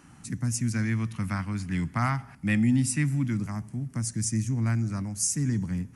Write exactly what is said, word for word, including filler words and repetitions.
Je ne sais pas si vous avez votre vareuse léopard, mais munissez-vous de drapeaux parce que ces jours-là, nous allons célébrer